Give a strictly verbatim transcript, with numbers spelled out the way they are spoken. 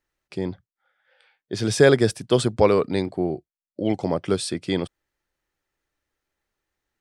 Ja sille selkeästi tosi paljon niin kuin ulkomaat lössiä kiinnostaa.